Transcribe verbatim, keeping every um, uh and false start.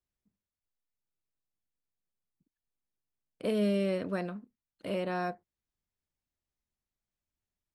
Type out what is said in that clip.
Eh, bueno, era